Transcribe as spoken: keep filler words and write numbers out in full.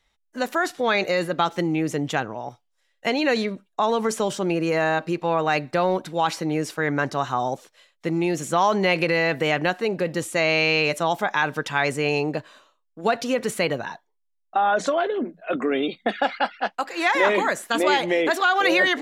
The first point is about the news in general. And, you know, you all over social media, people are like, don't watch the news for your mental health. The news is all negative. They have nothing good to say. It's all for advertising. What do you have to say to that? Uh, so I don't agree. Okay, yeah, yeah, of course. That's may, why. May, that's why I want to hear your